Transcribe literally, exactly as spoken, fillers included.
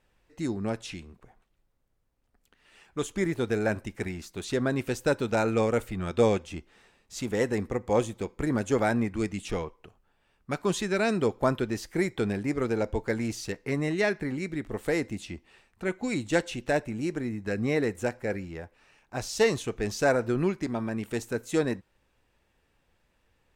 uno a cinque. Lo spirito dell'Anticristo si è manifestato da allora fino ad oggi. Si veda in proposito prima Giovanni due diciotto. Ma considerando quanto descritto nel libro dell'Apocalisse e negli altri libri profetici, tra cui i già citati libri di Daniele e Zaccaria, ha senso pensare ad un'ultima manifestazione